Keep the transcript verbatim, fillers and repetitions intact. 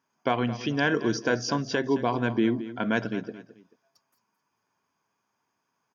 par une finale au stade Santiago Bernabéu à Madrid.